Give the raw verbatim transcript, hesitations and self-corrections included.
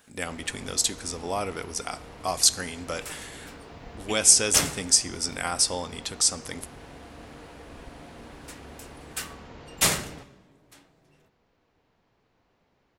down between those two because a lot of it was off screen. But Wes says he thinks he was an asshole and he took something.